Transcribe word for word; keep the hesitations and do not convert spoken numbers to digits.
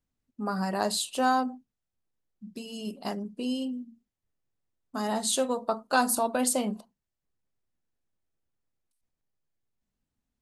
Maharashtra, B MP. Maharashtra को पक्का सौ परसेंट?